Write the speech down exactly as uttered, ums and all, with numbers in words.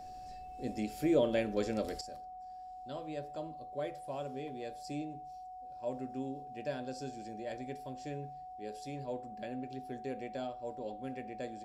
in the free online version of Excel. Now we have come quite far away. We have seen how to do data analysis using the aggregate function. We have seen how to dynamically filter data, how to augment the data using